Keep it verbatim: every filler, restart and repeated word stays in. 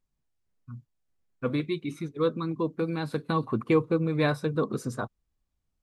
कभी भी किसी जरूरतमंद को उपयोग में आ सकता हूँ, खुद के उपयोग में भी आ सकता हूँ, उस हिसाब